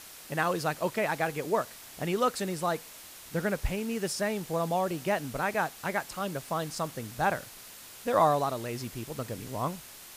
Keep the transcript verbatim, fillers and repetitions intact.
And now he's like, okay, I got to get work. And he looks and he's like, they're going to pay me the same for what I'm already getting, but I got I got time to find something better. There are a lot of lazy people, don't get me wrong.